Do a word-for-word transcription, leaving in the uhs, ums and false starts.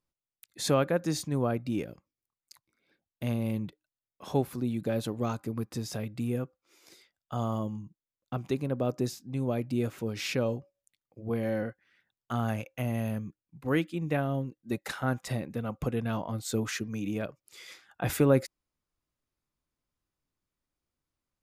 So I got this new idea, and hopefully you guys are rocking with this idea. Um, I'm thinking about this new idea for a show where I am breaking down the content that I'm putting out on social media. I feel like